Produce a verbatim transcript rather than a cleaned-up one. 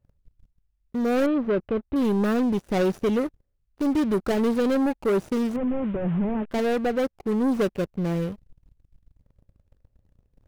মই জেকেটটো ইমান বিচাৰিছিলোঁ কিন্তু দোকানীজনে মোক কৈছিল যে মোৰ দেহৰ আকাৰৰ বাবে কোনো জেকেট নাই।